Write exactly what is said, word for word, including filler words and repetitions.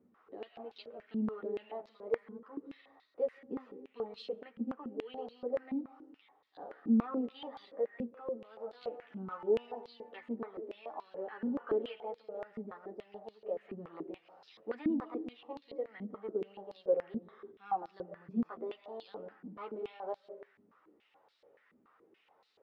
Feel हो रहा है हमारे साथ हो, दिस इज बुलशिट। मैं किसी को बोल नहीं रही, मतलब मैं मैं उनकी हरकत से तो बहुत ज़्यादा वो कैसे कर लेते हैं, और अगर वो कर लेते हैं तो मैं उनसे जानना चाहूँगी कि वो कैसे कर लेते हैं। मुझे नहीं पता कि इन फ्यूचर मैं कभी कोई नहीं करूँगी। हाँ मतलब मुझे पता है कि भाई मैं अगर